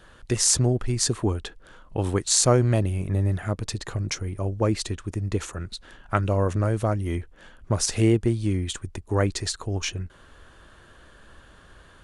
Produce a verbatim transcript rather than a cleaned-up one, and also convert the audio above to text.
This small piece of wood, of which so many in an inhabited country are wasted with indifference and are of no value, must here be used with the greatest caution.